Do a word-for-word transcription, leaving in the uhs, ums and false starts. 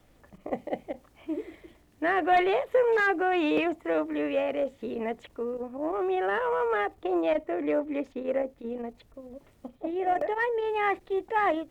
На голецом ногу и струблю вересиночку, умила матки нету, люблю сиротиночку. Сирота меня скитает,